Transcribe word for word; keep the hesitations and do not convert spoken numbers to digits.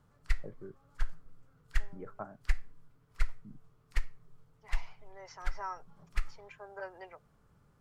还是遗憾？嗯，哎，你得想想青春的那种